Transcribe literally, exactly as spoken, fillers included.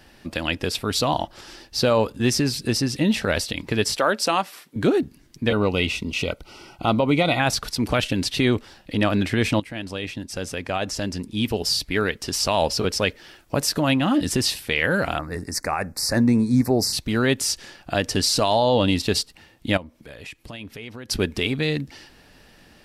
something like this for Saul. So this is this is interesting because it starts off good, their relationship. Uh, but we got to ask some questions too. You know, in the traditional translation, it says that God sends an evil spirit to Saul. So it's like, what's going on? Is this fair? Um, is God sending evil spirits uh, to Saul and he's just, you know, playing favorites with David?